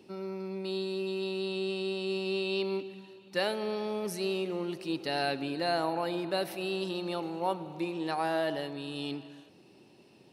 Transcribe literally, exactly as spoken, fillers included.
ميم تنزيل الكتاب لا ريب فيه من رب العالمين